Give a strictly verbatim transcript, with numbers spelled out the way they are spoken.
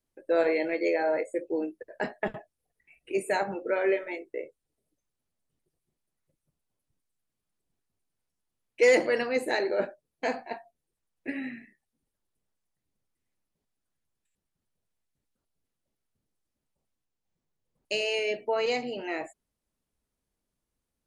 Todavía no he llegado a ese punto. Quizás, muy probablemente. Que después no me salgo. Eh, voy al gimnasio.